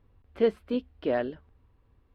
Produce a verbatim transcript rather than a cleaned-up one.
testikel,